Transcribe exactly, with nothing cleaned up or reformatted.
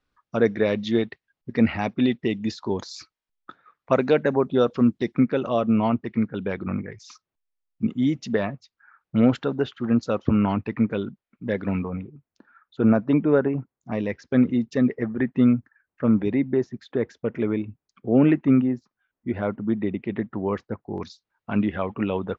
or a graduate, you can happily take this course. Forget about you are from technical or non-technical background, guys. In each batch, most of the students are from non-technical background only. So nothing to worry. I'll explain each and everything from very basics to expert level. Only thing is you have to be dedicated towards the course and you have to love the